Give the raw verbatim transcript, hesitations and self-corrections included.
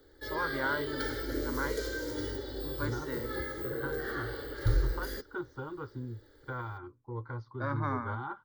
Só a viagem, não precisa mais. Não vai Nada. ser. Só tá descansando, assim, pra colocar as coisas uhum. no lugar.